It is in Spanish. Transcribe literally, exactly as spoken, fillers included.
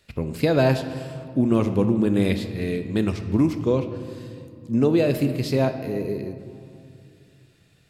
pronunciadas, unos volúmenes eh, menos bruscos. No voy a decir que sea eh,